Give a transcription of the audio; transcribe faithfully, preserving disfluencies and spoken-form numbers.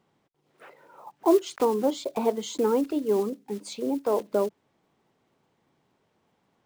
Omstanners hawwe sneintejûn in tsiental doodsbanne.